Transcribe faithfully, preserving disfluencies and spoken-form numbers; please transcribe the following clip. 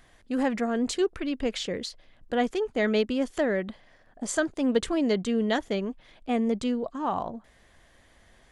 You have drawn two pretty pictures, but I think there may be a third, a something between the do-nothing and the do-all.